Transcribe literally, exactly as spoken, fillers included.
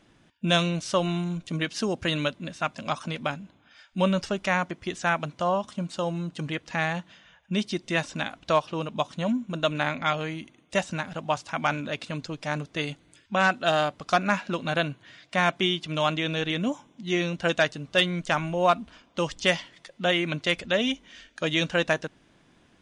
នឹងសូមជម្រាបសួរប្រិយមិត្តអ្នកស្ដាប់ទាំងអស់គ្នាបាទមុននឹងធ្វើការពិភាក្សាបន្តខ្ញុំសូមជម្រាបថានេះជាទស្សនៈផ្ទាល់ខ្លួនរបស់ខ្ញុំមិនតំណាងឲ្យទស្សនៈរបស់ស្ថាប័នដែលខ្ញុំធ្វើការនោះទេបាទប្រកាសណាស់លោកណារិនកាលពីចំនួនយើងនៅរៀននោះយើងត្រូវតែចិន្ទិញចាំមាត់ទោះចេះក្តីមិនចេះក្តីក៏យើងត្រូវតែ